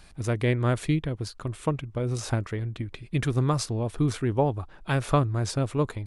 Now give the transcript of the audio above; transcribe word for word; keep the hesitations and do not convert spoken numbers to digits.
As I gained my feet, I was confronted by the sentry on duty, into the muzzle of whose revolver I found myself looking.